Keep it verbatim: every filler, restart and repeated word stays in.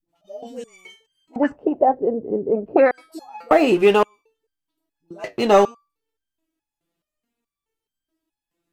Just keep that in, in, in care. Brave, you know. Like, you know.